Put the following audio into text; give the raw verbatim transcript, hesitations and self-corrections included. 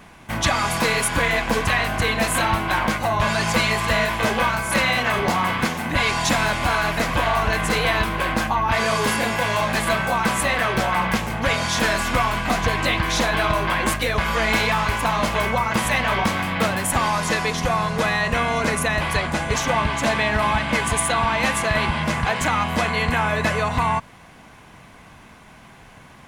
Justice crippled emptiness unbound. Poverty is lived for once in a while. Picture perfect quality emblem. Idols conformist of once in a while. Riches wrong, contradiction always. Guilt-free, untold for once in a while. But it's hard to be strong when all is empty. It's wrong to be right in society, and tough when you know that your heart